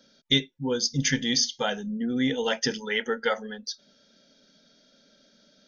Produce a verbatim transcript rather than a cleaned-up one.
It was introduced by the newly elected Labour government.